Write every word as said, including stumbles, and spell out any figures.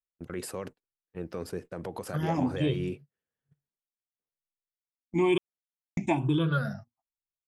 resort, entonces tampoco Ah, salíamos ok. de ahí. No era mitad de la nada.